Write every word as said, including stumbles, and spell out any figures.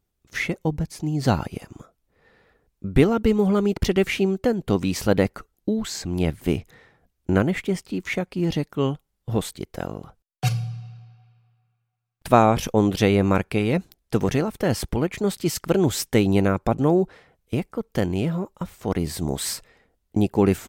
všeobecný zájem. Byla by mohla mít především tento výsledek úsměvy, na neštěstí však ji řekl hostitel. Tvář Ondřeje Markeje tvořila v té společnosti skvrnu stejně nápadnou jako ten jeho aforismus. Nikoliv